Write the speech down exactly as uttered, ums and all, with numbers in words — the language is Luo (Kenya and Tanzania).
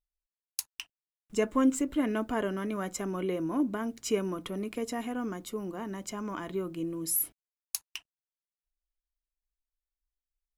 Japuonj Cyprian noparonwa ni wacham olemo bang' chiemo to nikech ahero machunga nachamo ariyo gi nus.